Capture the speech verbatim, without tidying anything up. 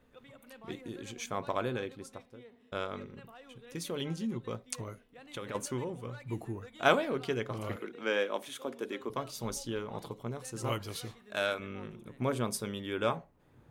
Et je, je fais un parallèle avec les startups. Euh, T'es sur LinkedIn ou pas? Ouais. Tu regardes souvent ou pas? Beaucoup, ouais. Ah ouais, ok, d'accord, ouais. Très cool. Mais en plus, je crois que tu as des copains qui sont aussi euh, entrepreneurs, c'est ça? Ouais, bien sûr. Euh, donc moi, je viens de ce milieu-là.